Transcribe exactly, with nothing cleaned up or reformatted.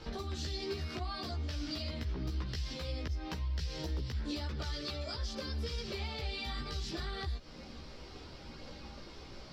Уже не холодно мне, нет. Я поняла, что тебе я нужна.